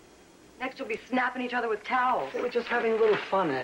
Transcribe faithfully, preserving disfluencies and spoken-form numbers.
Next, you'll be snapping each other with towels. We're just having a little fun, Ed.